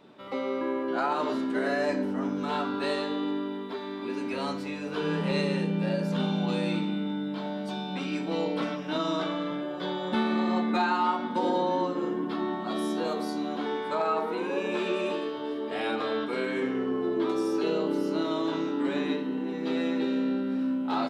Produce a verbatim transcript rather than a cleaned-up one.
I was dragged from my bed with a gun to the head. That's no way to be woken up. I boiled myself some coffee and I burned myself some bread. I